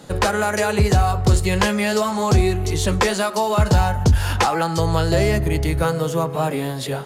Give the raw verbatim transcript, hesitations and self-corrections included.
Aceptar la realidad, pues tiene miedo a morir y se empieza a cobardar, hablando mal de ella y criticando su apariencia.